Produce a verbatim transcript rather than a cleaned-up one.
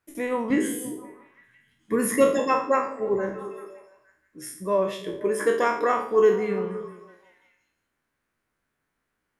Filmes. Por isso que eu estou à procura. Gosto. Por isso que eu estou à procura de um.